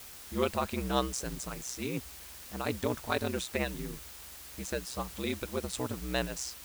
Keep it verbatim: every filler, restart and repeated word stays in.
You are talking nonsense, I see, and I don't quite understand you, he said softly, but with a sort of menace.